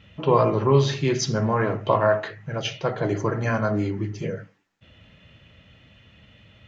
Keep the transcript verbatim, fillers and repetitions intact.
È sepolto al Rose Hills Memorial Park nella città californiana di Whittier.